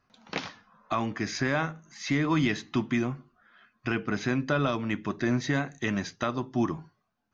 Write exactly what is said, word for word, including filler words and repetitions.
Aunque sea ciego y estúpido, representa la omnipotencia en estado puro.